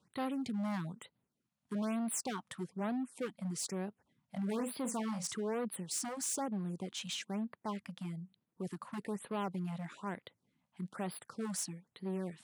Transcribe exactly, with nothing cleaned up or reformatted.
Starting to mount, the man stopped with one foot in the stirrup and raised his eyes towards her so suddenly that she shrank back again with a quicker throbbing at her heart and pressed closer to the earth.